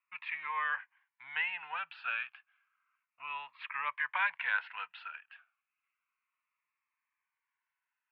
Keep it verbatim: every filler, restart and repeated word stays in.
to your main website will screw up your podcast website.